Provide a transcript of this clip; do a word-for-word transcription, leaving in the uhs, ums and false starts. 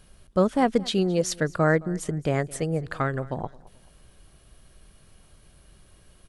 Both have a genius for gardens and dancing and carnival.